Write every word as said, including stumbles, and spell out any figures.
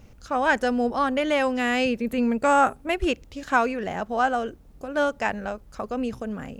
เขาอาจจะ move on ได้เร็วไงจริงๆมันก็ไม่ผิดที่เขาอยู่แล้วเพราะว่าเราก็เลิกกันแล้วเขาก็มีคนใหม่